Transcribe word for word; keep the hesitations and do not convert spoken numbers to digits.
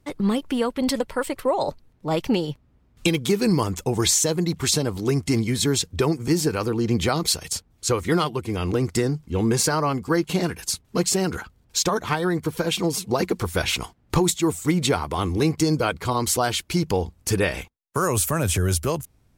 might be open to the perfect role, like me. In a given month, over seventy percent of LinkedIn users don't visit other leading job sites. So if you're not looking on LinkedIn, you'll miss out on great candidates like Sandra. Start hiring professionals like a professional. Post your free job on linkedin dot com slash people today. Burrow's furniture is built...